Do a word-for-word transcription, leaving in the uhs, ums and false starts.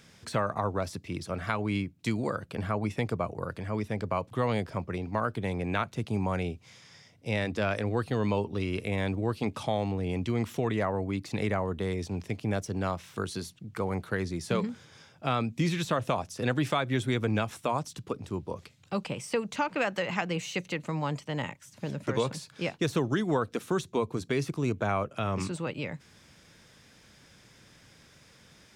Our, our recipes on how we do work and how we think about work and how we think about growing a company and marketing and not taking money and uh, and working remotely and working calmly and doing forty-hour weeks and eight-hour days and thinking that's enough versus going crazy. So mm-hmm. um, these are just our thoughts. And every five years we have enough thoughts to put into a book. Okay, so talk about the, how they've shifted from one to the next, from the first the books? One. Yeah. Yeah, so Rework, the first book, was basically about... Um, this was what year?